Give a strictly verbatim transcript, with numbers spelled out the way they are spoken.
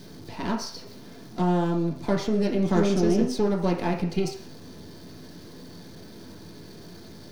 past. Um, partially that influences. Partially. It's sort of like I could taste